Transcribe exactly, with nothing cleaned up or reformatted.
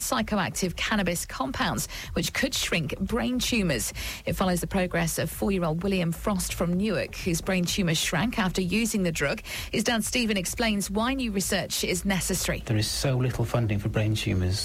psychoactive cannabis compounds, which could shrink brain tumours. It follows the progress of four-year-old William Frost from Newark, whose brain tumour shrank after using the drug. His dad, Stephen, explains why new research is necessary. There is so little funding for brain tumours.